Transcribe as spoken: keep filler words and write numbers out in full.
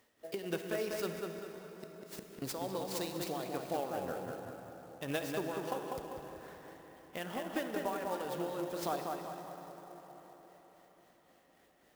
in the face of the things almost seems like a foreigner. And that's the word hope. And hope in the Bible, as we'll emphasize,